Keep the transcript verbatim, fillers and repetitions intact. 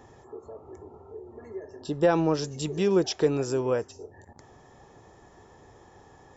тебя может дебилочкой называть